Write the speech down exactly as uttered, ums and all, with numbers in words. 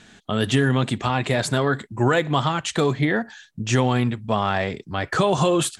On the Jittery Monkey Podcast Network, Greg Mahochko here, joined by my co-host,